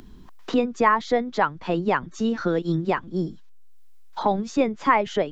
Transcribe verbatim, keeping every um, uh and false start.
添加生长培养基和营养液。红苋菜水